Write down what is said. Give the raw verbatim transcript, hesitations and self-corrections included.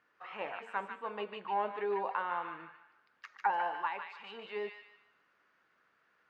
hair. Some people may be going through um, uh, life changes.